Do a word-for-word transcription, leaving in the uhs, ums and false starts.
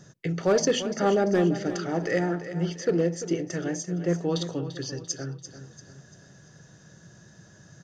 Im preußischen Parlament vertrat er nicht zuletzt die Interessen der Großgrundbesitzer.